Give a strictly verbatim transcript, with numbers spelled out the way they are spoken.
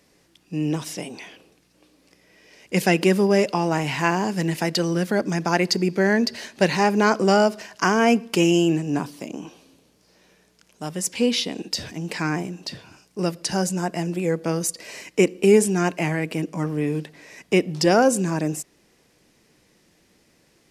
Nothing. If I give away all I have, and if I deliver up my body to be burned, but have not love, I gain nothing. Love is patient and kind. Love does not envy or boast. It is not arrogant or rude. It does not insist.